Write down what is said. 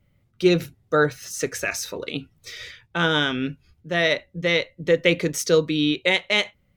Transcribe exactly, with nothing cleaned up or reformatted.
give birth successfully, um, that that that they could still be. And,